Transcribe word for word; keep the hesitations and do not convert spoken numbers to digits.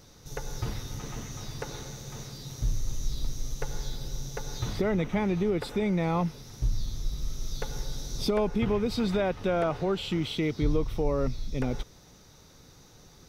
Starting to kind of do its thing now. So people, this is that uh, horseshoe shape we look for in a